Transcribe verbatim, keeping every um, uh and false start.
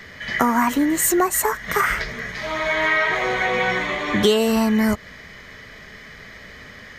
終わりにしましょうか。ゲーム